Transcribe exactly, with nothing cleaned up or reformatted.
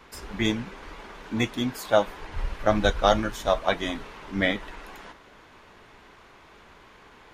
Been nicking stuff from the corner shop again, mate?